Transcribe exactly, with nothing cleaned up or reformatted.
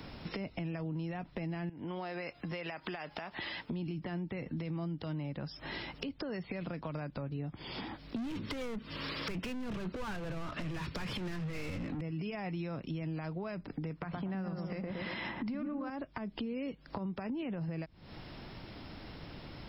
en la Unidad Penal nueve de La Plata, militante de Montoneros. Esto decía el recordatorio. Y este pequeño recuadro en las páginas de, del diario y en la web de Página doce dio lugar a que compañeros de la